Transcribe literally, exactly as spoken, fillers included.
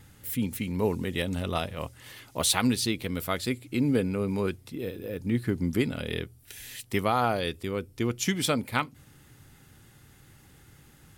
fint, fint mål med i anden halvleg, og, og samlet set kan man faktisk ikke indvende noget mod, at Nykøbing vinder. Det var, det var, det var typisk sådan en kamp,